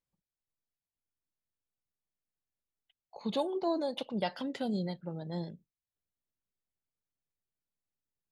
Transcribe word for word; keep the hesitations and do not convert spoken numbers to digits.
고 정도는 쪼끔 약한 편이네 그러면은.